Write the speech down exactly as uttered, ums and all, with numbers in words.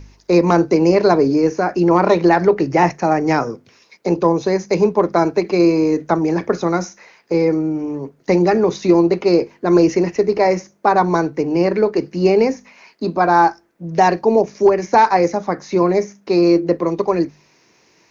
eh, mantener la belleza y no arreglar lo que ya está dañado. Entonces es importante que también las personas eh, tengan noción de que la medicina estética es para mantener lo que tienes y para dar como fuerza a esas facciones que de pronto con el